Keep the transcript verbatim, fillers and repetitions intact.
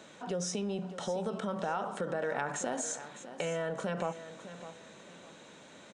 You'll see me pull the pump out for better access and clamp off